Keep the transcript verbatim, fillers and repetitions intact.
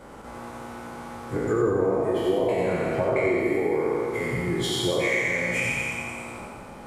The girl is walking on a parquet floor in this plush mansion.